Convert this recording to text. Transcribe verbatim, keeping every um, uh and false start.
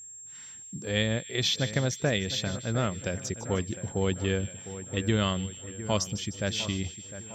De és nekem ez teljesen ez nagyon tetszik, hogy hogy egy olyan hasznosítási